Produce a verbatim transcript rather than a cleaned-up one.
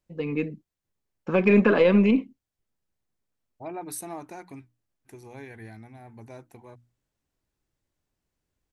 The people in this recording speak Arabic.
جدا جدا. انت فاكر انت الايام دي؟ اه لا، بس انا وقتها كنت صغير، يعني انا بدأت بقى